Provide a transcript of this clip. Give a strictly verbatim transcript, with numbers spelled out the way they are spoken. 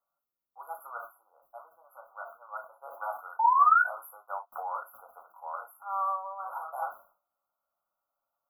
we have to repeat it. Everything is like, you know, like a hit record. I always say don't force, get to the chorus. Oh, I love that.